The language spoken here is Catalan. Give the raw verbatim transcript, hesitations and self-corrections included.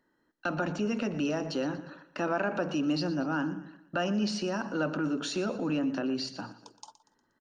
A partir d'aquest viatge, que va repetir més endavant, va iniciar la producció orientalista.